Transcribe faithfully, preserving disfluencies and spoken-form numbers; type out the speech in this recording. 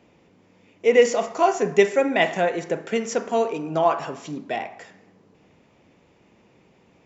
It is of course a different matter if the principal ignored her feedback.